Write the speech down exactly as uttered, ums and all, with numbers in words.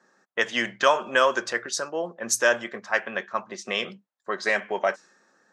If you don't know the ticker symbol, instead you can type in the company's name. For example, if I